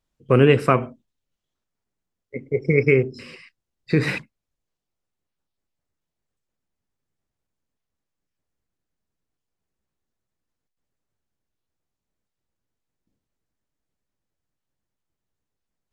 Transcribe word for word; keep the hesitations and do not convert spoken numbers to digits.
Ponele Fab.